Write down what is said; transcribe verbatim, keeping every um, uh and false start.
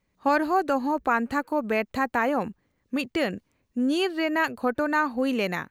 ᱦᱚᱨᱦᱚ ᱫᱚᱦᱚ ᱯᱟᱱᱛᱷᱟ ᱠᱚ ᱵᱮᱨᱛᱷᱟ ᱛᱟᱭᱚᱢ ᱢᱤᱫᱴᱟᱝ ᱧᱤᱨ ᱨᱮᱱᱟᱜ ᱜᱷᱚᱴᱚᱱᱟ ᱦᱩᱭ ᱞᱮᱱᱟ ᱾